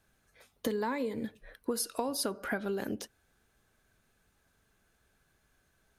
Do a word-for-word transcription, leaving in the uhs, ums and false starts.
The lion was also prevalent.